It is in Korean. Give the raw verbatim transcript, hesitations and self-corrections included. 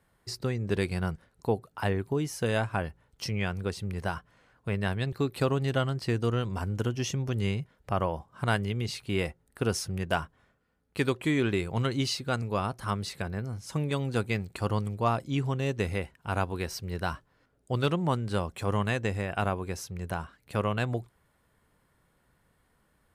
그리스도인들에게는 꼭 알고 있어야 할 중요한 것입니다. 왜냐하면 그 결혼이라는 제도를 만들어주신 분이 바로 하나님이시기에 그렇습니다. 기독교 윤리, 오늘 이 시간과 다음 시간에는 성경적인 결혼과 이혼에 대해 알아보겠습니다. 오늘은 먼저 결혼에 대해 알아보겠습니다. 결혼의 목